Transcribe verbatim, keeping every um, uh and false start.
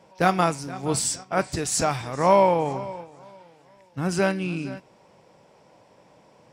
دم از وسعت صحرا نزنید.